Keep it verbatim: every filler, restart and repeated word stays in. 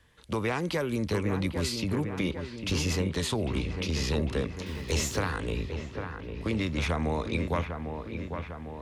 dove anche all'interno di questi gruppi ci si sente soli, ci si sente estranei. Quindi diciamo in qual